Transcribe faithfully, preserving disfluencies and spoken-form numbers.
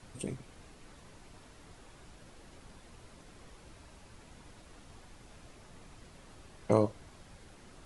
string. Oh.